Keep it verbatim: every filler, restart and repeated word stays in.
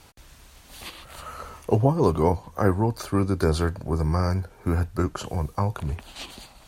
A while ago I rode through the desert with a man who had books on alchemy.